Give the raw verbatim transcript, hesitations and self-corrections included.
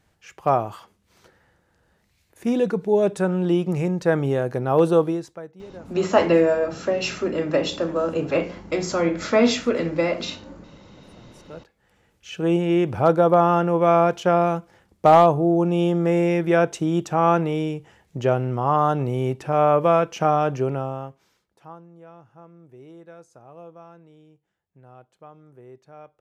sprach: Viele Geburten liegen hinter mir, genauso wie es bei dir der Fall ist. Beside the fresh fruit and vegetable, I'm sorry, fresh fruit and veg. Shri Bhagavan Uvacha Bahuni me vyatitani janmani tava chajuna tanyaham veda sarvani natvam veta